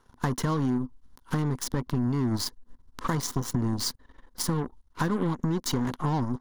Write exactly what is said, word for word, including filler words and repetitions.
I tell you, I am expecting news, priceless news, so I don't want Mitya at all.